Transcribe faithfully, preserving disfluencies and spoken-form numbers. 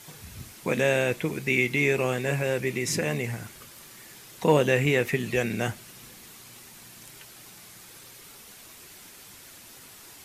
ولا تؤذي جيرانها بلسانها، قال هي في الجنة.